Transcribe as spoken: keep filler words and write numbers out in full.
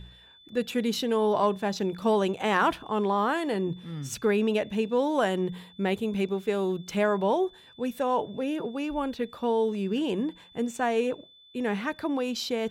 the traditional old-fashioned calling out online and mm. screaming at people and making people feel terrible. We thought we we want to call you in and say, you know, how can we share